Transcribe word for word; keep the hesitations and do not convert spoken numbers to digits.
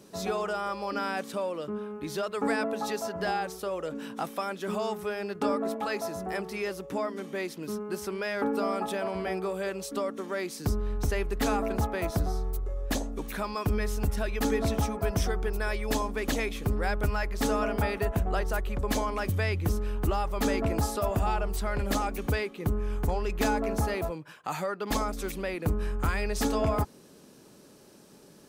She older, I'm on Ayatollah. These other rappers just a diet soda. I find Jehovah in the darkest places, empty as apartment basements. This a marathon, gentlemen, go ahead and start the races. Save the coffin spaces. You'll come up missing, tell your bitch that you been tripping, now you on vacation. Rapping like it's automated, lights I keep them on like Vegas. Lava making, so hot I'm turning hog to bacon. Only God can save him, I heard the monsters made him. I ain't a star.